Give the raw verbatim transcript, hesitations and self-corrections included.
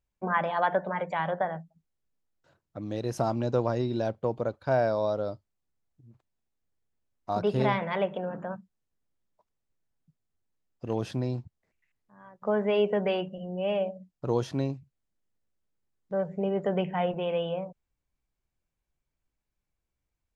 तुम्हारे हवा तो तुम्हारे चारों तरफ है। अब मेरे सामने तो भाई लैपटॉप रखा है और दिख रहा आंखें, है ना लेकिन वो तो। रोशनी, आंखों से ही तो देखेंगे। रोशनी। रोशनी भी तो दिखाई दे रही है।